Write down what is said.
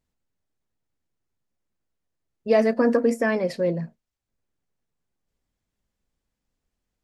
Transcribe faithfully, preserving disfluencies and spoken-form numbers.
¿Y hace cuánto fuiste a Venezuela?